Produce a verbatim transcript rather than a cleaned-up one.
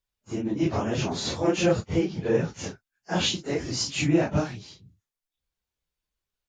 est mené par l'agence Roger Taillibert, architecte située à Paris.